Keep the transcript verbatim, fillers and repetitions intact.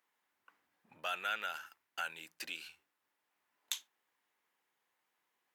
banana and a tree.